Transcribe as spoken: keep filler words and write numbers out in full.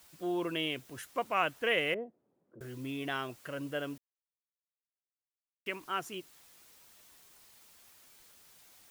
पूर्णे पुष्पपात्रे कृमीणां क्रन्दनं आसीत्।